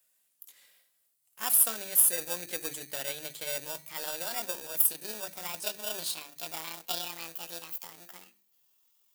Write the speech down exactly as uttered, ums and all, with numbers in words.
افسانه سومی که وجود داره اینه که مبتلایان به او اس دی متوجه نمیشن که دارن غیر منطقی رفتار میکنن.